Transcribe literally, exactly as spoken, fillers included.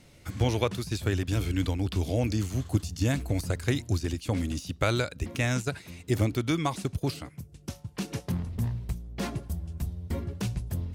Bonjour à tous et soyez les bienvenus dans notre rendez-vous quotidien consacré aux élections municipales des quinze et vingt-deux mars prochains.